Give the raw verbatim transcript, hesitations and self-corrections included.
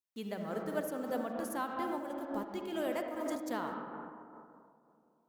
இந்த மருத்துவர் சொன்னதை மட்டும் சாப்பிட்டு உங்களுக்கு பத்து கிலோ எடை குறைஞ்சிருச்சா?